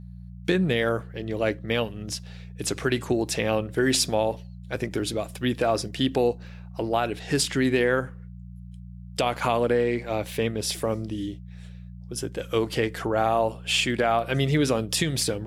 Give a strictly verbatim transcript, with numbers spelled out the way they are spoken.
been there and you like mountains, it's a pretty cool town, very small. I think there's about three thousand people, a lot of history there. Doc Holliday, uh, famous from the, was it the OK Corral shootout? I mean, he was on Tombstone,